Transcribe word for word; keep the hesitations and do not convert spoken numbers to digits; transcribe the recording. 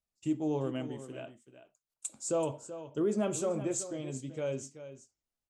People will remember you for that. So the reason I'm showing this screen is because